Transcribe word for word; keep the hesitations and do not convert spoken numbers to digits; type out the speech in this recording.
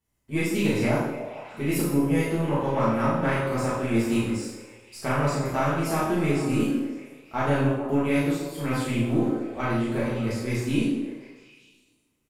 U S D guys ya. Jadi sebelumnya itu nol koma enam naik ke satu U S D guys. Sekarang masih bertahan di satu U S D. Ada loophole-nya itu sembilan ratus ribu. Ada juga ini guys U S D.